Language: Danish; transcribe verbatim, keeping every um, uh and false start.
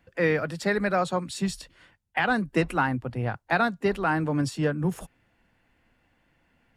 øh, og det talte med dig også om sidst. Er der en deadline på det her? Er der en deadline, hvor man siger, nu